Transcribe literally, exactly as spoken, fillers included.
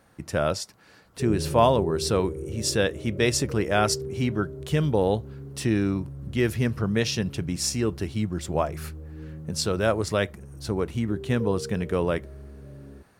test to his followers. So he said he basically asked Heber Kimball to give him permission to be sealed to Heber's wife. And so that was like, so what Heber Kimball is going to go like,